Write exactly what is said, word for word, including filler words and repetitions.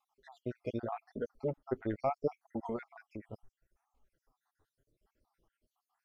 sistematiche, pubbliche, private o governative.